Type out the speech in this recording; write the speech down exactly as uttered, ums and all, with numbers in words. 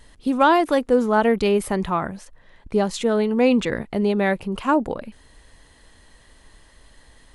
He rides like those latter-day centaurs, the Australian Ranger and the American cowboy.